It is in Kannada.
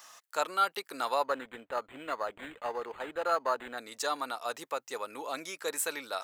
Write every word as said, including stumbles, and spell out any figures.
ಕರ್ನಾಟಿಕ್ ನವಾಬನಿಗಿಂತ ಭಿನ್ನವಾಗಿ ಅವರು ಹೈದರಾಬಾದಿನ ನಿಜಾಮನ ಅಧಿಪತ್ಯವನ್ನು ಅಂಗೀಕರಿಸಲಿಲ್ಲ.